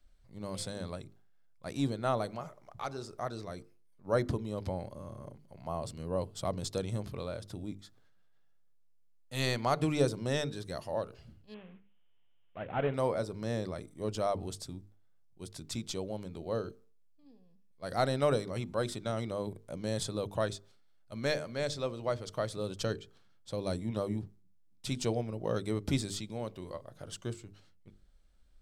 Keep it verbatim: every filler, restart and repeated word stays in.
You know what I'm saying? Like, like even now, like my, I just, I just like Ray put me up on um, on Miles Monroe, so I've been studying him for the last two weeks. And my duty as a man just got harder. Mm. Like I didn't know as a man, like your job was to, was to teach your woman the word. Mm. Like I didn't know that. Like he breaks it down. You know, a man should love Christ. A man, a man should love his wife as Christ loved the church. So like you know, you teach your woman the word, give her peace as she going through. I got a scripture.